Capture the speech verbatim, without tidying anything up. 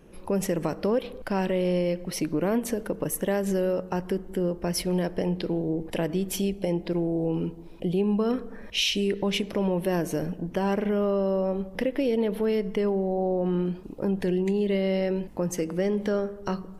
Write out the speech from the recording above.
conservatori, care cu siguranță că păstrează atât pasiunea pentru tradiții, pentru limbă și o și promovează. Dar cred că e nevoie de o întâlnire consecventă a